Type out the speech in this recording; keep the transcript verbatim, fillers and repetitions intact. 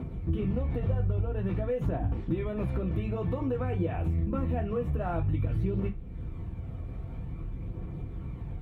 Que no te da dolores de cabeza. Llévanos contigo donde vayas. Baja nuestra aplicación de...